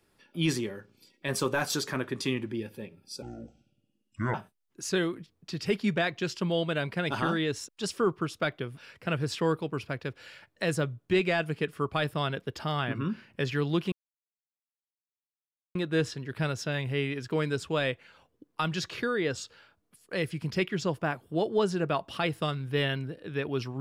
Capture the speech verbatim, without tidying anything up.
easier. And so that's just kind of continued to be a thing. So, yeah. So to take you back just a moment, I'm kind of uh-huh. curious, just for perspective, kind of historical perspective, as a big advocate for Python at the time, mm-hmm. as you're looking at this and you're kind of saying, hey, it's going this way. I'm just curious if you can take yourself back, what was it about Python then that was